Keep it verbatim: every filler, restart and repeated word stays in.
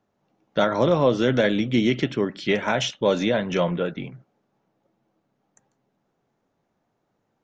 در حال حاضر در لیگ یک ترکیه هشت بازی انجام دادیم.